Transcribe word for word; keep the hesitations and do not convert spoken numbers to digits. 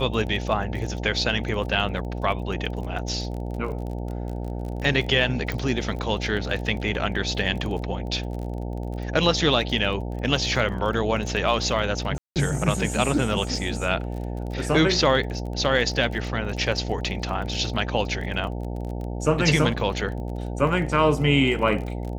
probably be fine, because if they're sending people down, they're probably diplomats. Nope. And again, the completely different cultures, I think they'd understand to a point. Unless you're like, you know, unless you try to murder one and say, "Oh, sorry, that's my culture." I don't think I don't think they'll excuse that. Oops, sorry, sorry, I stabbed your friend in the chest fourteen times. It's just my culture, you know. Something, it's human some, culture. Something tells me, like,